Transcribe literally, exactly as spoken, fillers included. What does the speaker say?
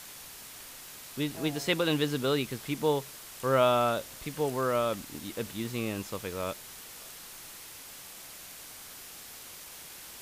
We uh, we disabled invisibility because people were uh people were uh abusing it and stuff like that.